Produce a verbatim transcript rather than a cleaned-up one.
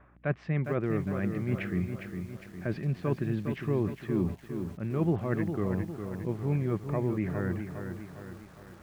That same brother of mine, Dmitri, has insulted his betrothed too, a noble-hearted girl, of whom you have probably heard.